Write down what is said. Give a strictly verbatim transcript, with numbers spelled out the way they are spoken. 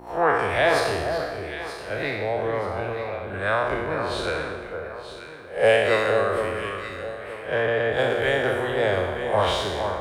En